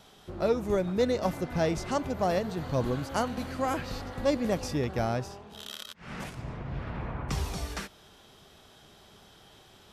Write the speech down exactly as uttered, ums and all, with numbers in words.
Over a minute off the pace, hampered by engine problems, and he crashed. Maybe next year, guys.